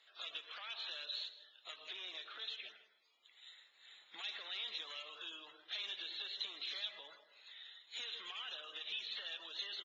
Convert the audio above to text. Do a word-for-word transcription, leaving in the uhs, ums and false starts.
of the process of being a Christian. Michelangelo, who painted the Sistine Chapel, his motto that he said was his